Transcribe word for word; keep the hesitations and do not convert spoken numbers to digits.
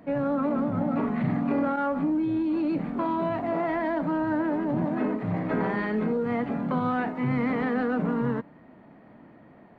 Love me forever and let forever